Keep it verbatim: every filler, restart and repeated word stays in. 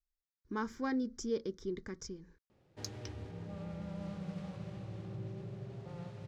Mafua nitie e kind katin.